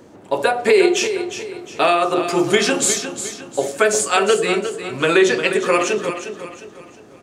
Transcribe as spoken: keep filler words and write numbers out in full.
of that page are the provisions offenses under the Malaysian Anti-Corruption